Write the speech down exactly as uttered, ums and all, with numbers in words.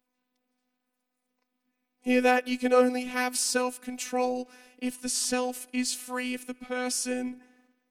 Hear that? You can only have self-control if the self is free, if the person